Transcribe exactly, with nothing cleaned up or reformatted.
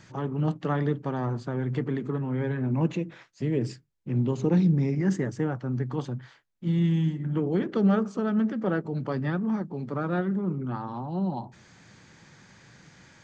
algunos trailers para saber qué película me voy a ver en la noche. Sí, ves, en dos horas y media se hace bastante cosa. Y lo voy a tomar solamente para acompañarlos a comprar algo. No.